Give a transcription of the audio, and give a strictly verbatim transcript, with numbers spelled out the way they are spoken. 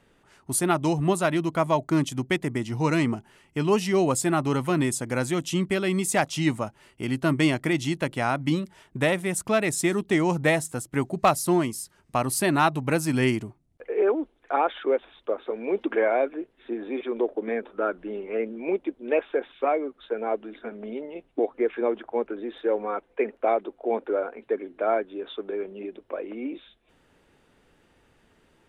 O senador Mozarildo Cavalcante, do P T B de Roraima, elogiou a senadora Vanessa Graziotin pela iniciativa. Ele também acredita que a ABIN deve esclarecer o teor destas preocupações para o Senado brasileiro. Eu acho essa situação muito grave. Se exige um documento da ABIN, é muito necessário que o Senado examine, porque, afinal de contas, isso é um atentado contra a integridade e a soberania do país.